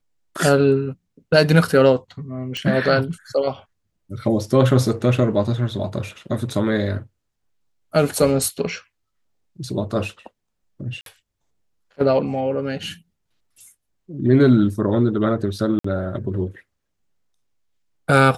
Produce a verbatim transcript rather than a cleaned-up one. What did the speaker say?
ال... لا اديني اختيارات، أنا مش هقعد ألف بصراحة. خمستاشر، ستاشر، اربعتاشر، سبعتاشر، ألف وتسعمية يعني. ألف وتسعمية وستاشر. سبعتاشر. ماشي. كده أول مرة ماشي. مين الفرعون اللي بنى تمثال أبو الهول؟ آه